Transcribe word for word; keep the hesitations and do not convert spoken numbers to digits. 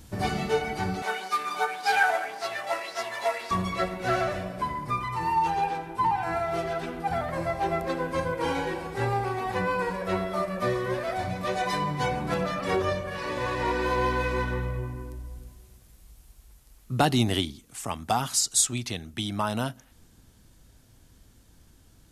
Badinerie from Bach's Suite in B minor,